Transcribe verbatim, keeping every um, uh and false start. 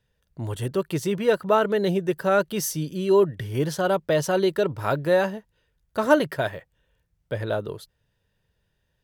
मुझे तो किसी भी अखबार में नहीं दिखा कि सी.ई.ओ. ढेर सारा पैसा लेकर भाग गया है। कहाँ लिखा है? पहला दोस्त